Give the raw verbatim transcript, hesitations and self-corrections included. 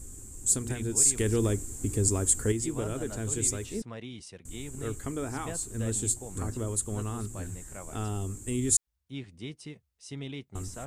sometimes it's scheduled like because life's crazy, but other times just like, or come to the house and let's just talk about what's going on. Um, and you just